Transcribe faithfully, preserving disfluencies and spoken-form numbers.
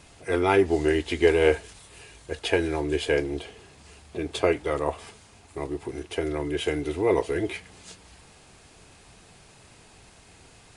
enable me to get a, a tenon on this end, then take that off, and I'll be putting a tenon on this end as well, I think.